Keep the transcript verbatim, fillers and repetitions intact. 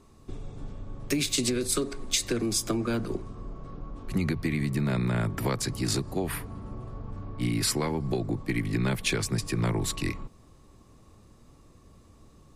В тысяча девятьсот четырнадцатом году. Книга переведена на двадцать языков и, слава богу, переведена в частности на русский.